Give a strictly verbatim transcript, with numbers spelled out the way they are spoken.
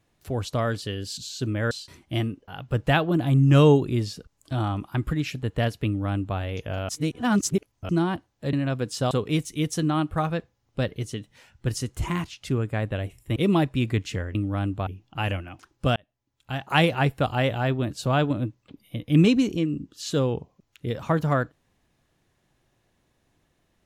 four stars is Sumeris, and uh, but that one I know is um, I'm pretty sure that that's being run by uh, not in and of itself. So it's it's a nonprofit, but it's a but it's attached to a guy that I think it might be a good charity run by. I don't know, but I I I felt I I went so I went and maybe in so it, Heart to Heart.